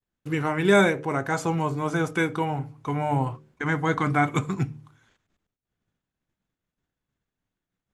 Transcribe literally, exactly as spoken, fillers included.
Mi familia de por acá somos, no sé usted cómo, cómo, ¿qué me puede contar?